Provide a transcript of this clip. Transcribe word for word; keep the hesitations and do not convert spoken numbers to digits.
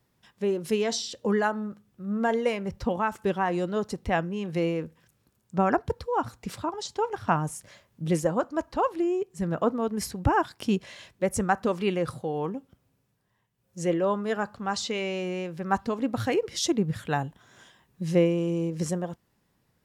ו- ויש עולם מלא, מטורף ברעיונות וטעמים, ובעולם פתוח, תבחר מה שטוב לך, אז לזהות מה טוב לי, זה מאוד מאוד מסובך, כי בעצם מה טוב לי לאכול, זה לא אומר רק מה ש... ומה טוב לי בחיים שלי בכלל, ו... וזה מרתק.